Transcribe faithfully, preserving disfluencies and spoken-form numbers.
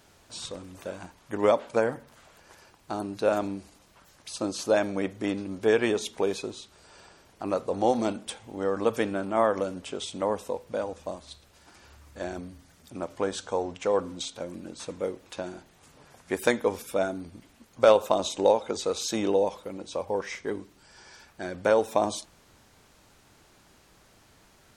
And uh, grew up there. And um, since then we've been in various places. And at the moment we're living in Ireland, just north of Belfast, um, in a place called Jordanstown. It's about, uh, if you think of um, Belfast Lough as a sea loch and it's a horseshoe, uh, Belfast